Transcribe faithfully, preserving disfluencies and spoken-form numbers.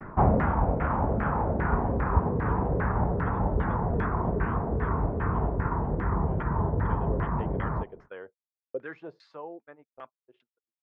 But there's just so many competitions